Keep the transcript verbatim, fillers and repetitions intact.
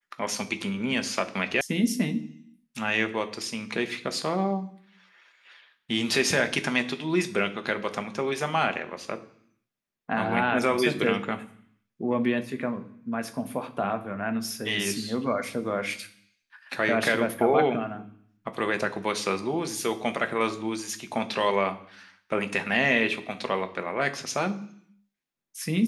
Elas são pequenininhas, sabe como é que é? Sim, sim. Aí eu boto assim, que aí fica só... E não sei se aqui também é tudo luz branca, eu quero botar muita luz amarela, sabe? Não aguento mais Ah, a com luz certeza. branca. O ambiente fica mais confortável, né? Não sei. Sim, Isso. eu gosto, eu gosto. Que aí Eu eu acho que quero vai ficar pôr, bacana. aproveitar que eu boto essas luzes, ou comprar aquelas luzes que controla pela internet, ou controla pela Alexa, sabe? Sim,